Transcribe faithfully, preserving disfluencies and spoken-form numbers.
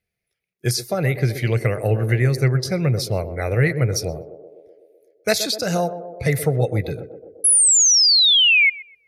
It's funny because if you look at our older videos, they were ten minutes long. Now they're eight minutes long. That's just to help pay for what we do.